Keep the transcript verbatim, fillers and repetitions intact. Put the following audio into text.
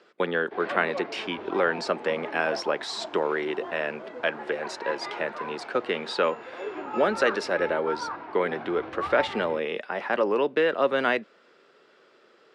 when you're we're trying to te- learn something as like storied and advanced as Cantonese cooking. So once I decided I was going to do it professionally, I had a little bit of an idea